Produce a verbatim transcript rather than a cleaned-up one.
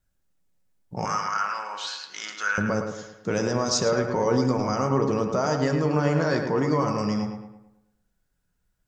Bueno, mano, sí, tú eres, ba- tú eres demasiado alcohólico, mano, pero tú no estabas yendo a una vaina de alcohólicos anónimos.